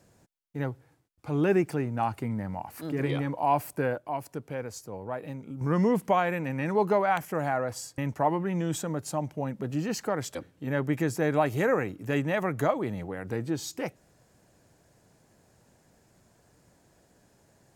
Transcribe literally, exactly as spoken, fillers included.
you know, politically knocking them off, mm, getting yeah. them off the off the pedestal, right? And remove Biden, and then we'll go after Harris, and probably Newsom at some point. But you just got to, st- you know, because they're like Hillary, they never go anywhere; they just stick.